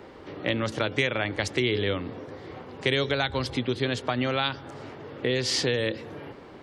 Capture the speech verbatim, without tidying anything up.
en nuestra tierra, en Castilla y León. Creo que la Constitución española es eh,